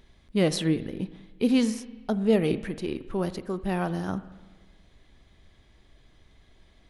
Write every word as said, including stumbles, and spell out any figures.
Yes, really, it is a very pretty poetical parallel.